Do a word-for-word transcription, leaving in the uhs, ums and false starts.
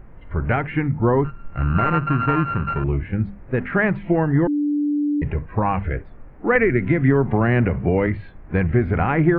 production, growth, and monetization solutions that transform your into profits. Ready to give your brand a voice? Then visit I hear